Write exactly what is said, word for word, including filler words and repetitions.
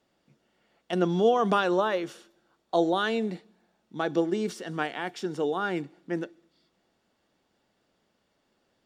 And the more my life aligned, my beliefs and my actions aligned, man, the,